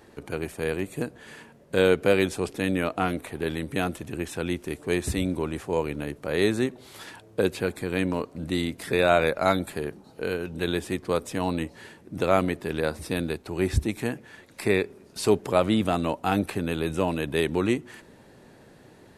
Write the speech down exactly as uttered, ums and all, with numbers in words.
periferiche, eh, per il sostegno anche degli impianti di risalita, quei singoli fuori nei paesi. Eh, cercheremo di creare anche eh, delle situazioni tramite le aziende turistiche che sopravvivano anche nelle zone deboli.